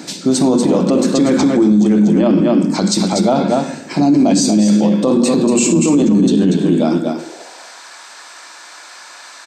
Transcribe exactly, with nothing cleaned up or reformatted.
그 성도들이 어떤 특징을 갖고 있는지를 보면 각 지파가 하나님 말씀에 어떤 태도로 순종했는지를 우리가